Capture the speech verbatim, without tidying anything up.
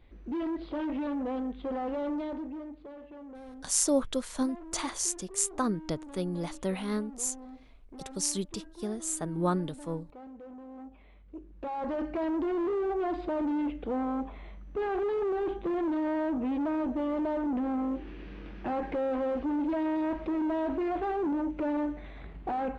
A sort of fantastic, stunted thing left their hands. It was ridiculous and wonderful.